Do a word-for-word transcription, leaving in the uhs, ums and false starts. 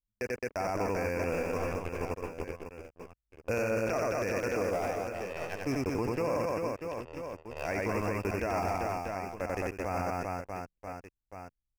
buongiorno, hai conosciuto già